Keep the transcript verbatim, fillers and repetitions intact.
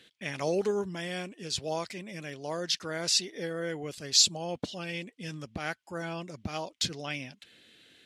An older man is walking in a large grassy area with a small plane in the background about to land.